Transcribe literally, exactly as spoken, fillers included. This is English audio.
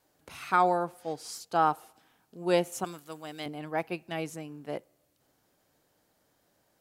powerful stuff with some of the women and recognizing that